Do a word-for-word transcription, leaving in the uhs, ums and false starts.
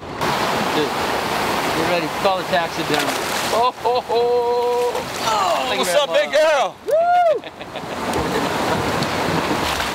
Get ready. Call the taxidermy. Oh, oh, oh. Oh, what's up, big girl? Woo!